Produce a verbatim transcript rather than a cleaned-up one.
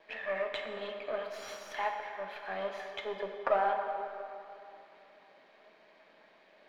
her to make a sacrifice to the god